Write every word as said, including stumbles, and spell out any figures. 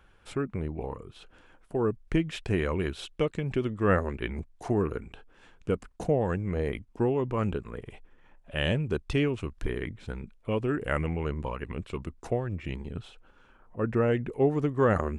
Certainly was, for a pig's tail is stuck into the ground in Courland, that the corn may grow abundantly, and the tails of pigs and other animal embodiments of the corn genius are dragged over the ground